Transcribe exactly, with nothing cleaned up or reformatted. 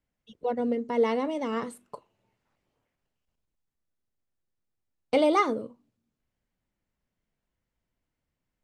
Y cuando me empalaga me da asco. El helado.